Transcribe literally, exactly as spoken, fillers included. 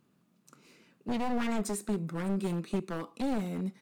We didn't want to just be bringing people in